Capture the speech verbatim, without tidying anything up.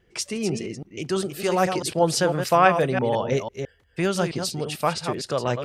sixteens, it doesn't feel like it's one seventy-five anymore. It, it feels like it's much faster. It's got like